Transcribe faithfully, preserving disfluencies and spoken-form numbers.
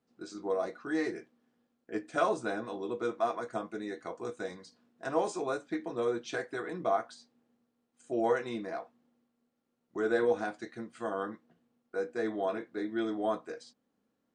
This is what I created. It tells them a little bit about my company, a couple of things, and also lets people know to check their inbox for an email where they will have to confirm that they want it, they really want this.